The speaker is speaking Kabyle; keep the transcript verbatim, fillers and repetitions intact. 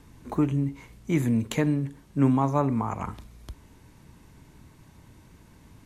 كل إذن كان نمضى المرأة.